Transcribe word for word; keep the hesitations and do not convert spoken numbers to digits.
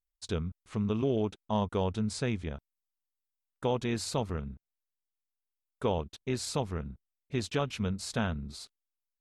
wisdom, from the Lord, our God and Savior. God is sovereign. God is sovereign. His judgment stands.